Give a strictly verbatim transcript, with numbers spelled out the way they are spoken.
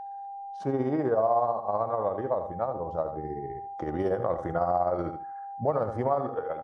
Sí, ha, ha ganado la liga al final, o sea que, que bien, al final. Bueno, encima